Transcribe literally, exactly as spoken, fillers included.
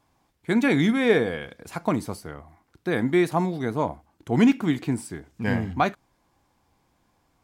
굉장히 의외의 사건이 있었어요. 그때 엔비에이 사무국에서 도미니크 윌킨스, 네. 마이크